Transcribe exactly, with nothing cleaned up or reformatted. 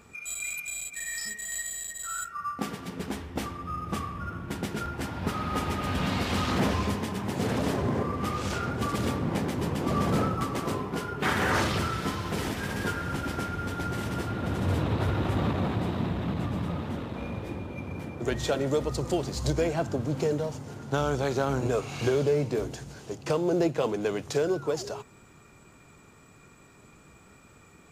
Red Shiny Robots of Fortis, do they have the weekend off? No, they don't. No, no, they don't. They come when they come in their eternal quest to